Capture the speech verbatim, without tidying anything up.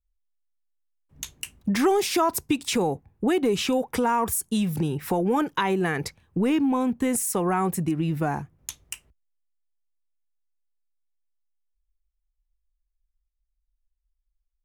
Drone shot picture wey dey show clouds evening for one island wey mountains surround the river.